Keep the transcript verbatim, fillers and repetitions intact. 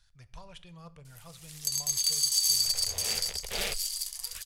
They polished him up, and her husband remonstrated too.